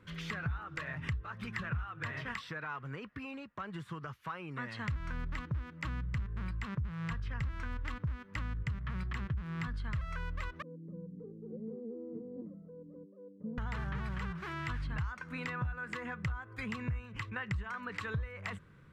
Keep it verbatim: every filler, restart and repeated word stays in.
शराब है बाकी खराब है। अच्छा। शराब नहीं पीनी पंज सौ दा फाइन है। अच्छा। अच्छा। अच्छा। अच्छा। रात पीने वालों से है बात ही नहीं, न जाम चले